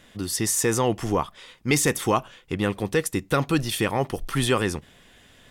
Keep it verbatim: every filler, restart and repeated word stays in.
de ses seize ans au pouvoir. Mais cette fois, eh bien, le contexte est un peu différent pour plusieurs raisons.